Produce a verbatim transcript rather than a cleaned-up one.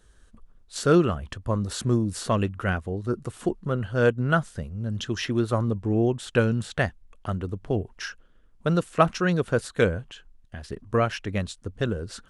so light upon the smooth solid gravel that the footman heard nothing until she was on the broad stone step under the porch, when the fluttering of her skirt, as it brushed against the pillars,